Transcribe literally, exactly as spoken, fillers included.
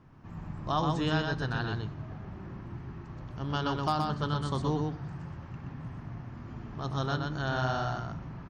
أو زيادة عليه. أما لو قال مثلا صدوق مثلا